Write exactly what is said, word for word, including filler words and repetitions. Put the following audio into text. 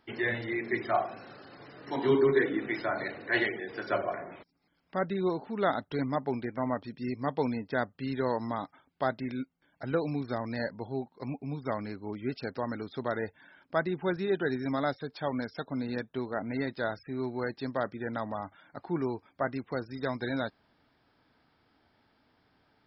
ကျန်းရေးကိစ္စဖွံ့ဖြိုးတိုးတက်ရေးကိစ္စနဲ့တိုက်ရိုက်ဆက်စပ်ပါတယ်ပါတီကိုအခုလအတွင်းမှတ်ပုံတင်သွားမှာဖြစ်ပြီးမှတ်ပုံတင်ကြပြီးတော့မှပါတီအလုပ်အမှုဆောင်နဲ့ဗဟိုအမှုဆောင်တွေကိုရွေးချယ်သွားမယ်လို့ဆိုပါတယ်ပါတီဖွဲ့စည်းရေးအတွက်ဒီဇင်ဘာလဆယ့်ခြောက်နဲ့ဆယ့်ခုနစ်ရက်တို့ကနှစ်ရက်ကြာစည်းဝေးပွဲကျင်းပပြီးတဲ့နောက်မှာအခုလိုပါတီဖွဲ့စည်းကြောင်းသတင်းစာ